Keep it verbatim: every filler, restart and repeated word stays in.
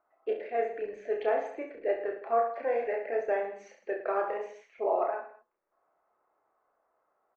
It has been suggested that the portrait represents the goddess Flora.